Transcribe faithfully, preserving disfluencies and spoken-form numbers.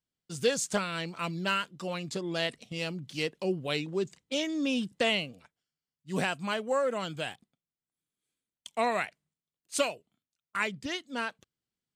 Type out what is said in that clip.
This time, I'm not going to let him get away with anything. You have my word on that. All right. So I did not